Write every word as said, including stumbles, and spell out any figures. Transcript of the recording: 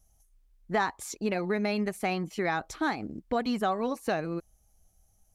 that, you know, remain the same throughout time. Bodies are also